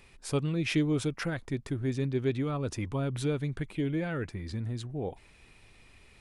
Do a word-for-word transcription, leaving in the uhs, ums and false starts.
Suddenly she was attracted to his individuality by observing peculiarities in his walk.